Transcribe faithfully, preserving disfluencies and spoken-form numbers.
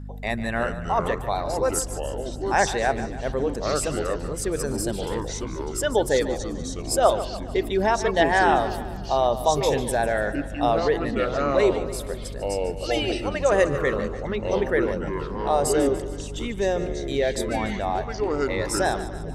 and then our object files. So let's, I actually haven't ever looked at the symbol table. Let's see what's in the symbol table. Symbol table. So, if you happen to have uh, functions that are uh, written into labels, for instance, let me, let me go ahead and create a label. Let me, let me create a label. Uh, so, G Vim E X one dot A S M.